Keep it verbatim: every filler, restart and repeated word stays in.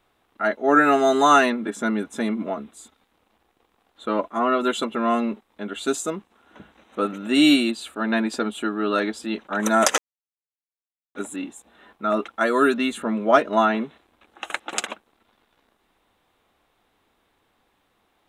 I order them online, they send me the same ones. So I don't know if there's something wrong in their system, but these for a ninety-seven Subaru Legacy are not as these. Now I ordered these from White Line.